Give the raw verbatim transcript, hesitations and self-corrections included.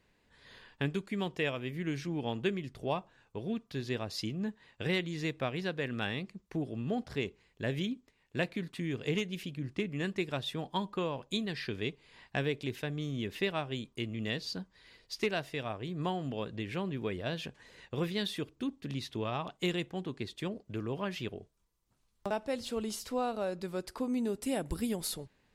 Un documentaire avait vu le jour en deux mille trois, Routes et racines, réalisé par Isabelle Mainck pour montrer la vie, la culture et les difficultés d'une intégration encore inachevée avec les familles Ferrari et Nunes. Stella Ferrari, membre des gens du voyage, revient sur toute l'histoire et répond aux questions de Laura Giraud. Un rappel sur l'histoire de votre communauté à Briançon.